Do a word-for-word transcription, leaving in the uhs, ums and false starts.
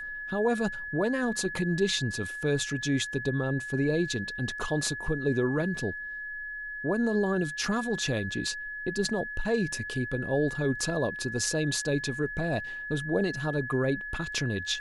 However, when outer conditions have first reduced the demand for the agent and consequently the rental, when the line of travel changes, it does not pay to keep an old hotel up to the same state of repair as when it had a great patronage.